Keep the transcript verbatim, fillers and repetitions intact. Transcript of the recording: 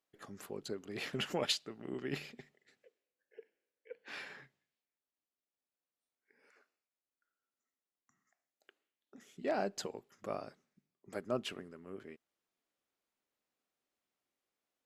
comfortably and watch the movie. Yeah, I talk, but but not during the movie.